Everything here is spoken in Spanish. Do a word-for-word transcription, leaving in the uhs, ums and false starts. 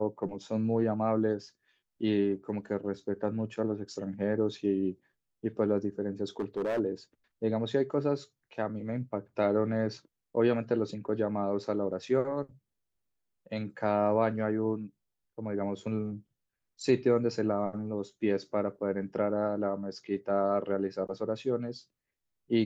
como son muy amables y como que respetan mucho a los extranjeros y, y pues las diferencias culturales. Digamos, si hay cosas que a mí me impactaron es obviamente los cinco llamados a la oración. En cada baño hay un, como digamos, un sitio donde se lavan los pies para poder entrar a la mezquita a realizar las oraciones. Y